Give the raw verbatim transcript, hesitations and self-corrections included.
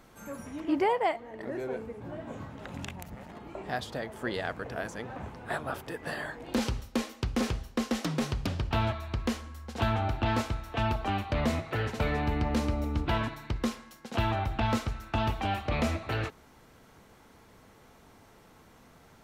You did it. I did it. Hashtag free advertising. I left it there.